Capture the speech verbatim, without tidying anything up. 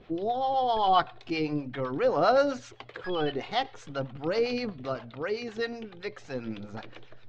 Walking gorillas could hex the brave but brazen vixens.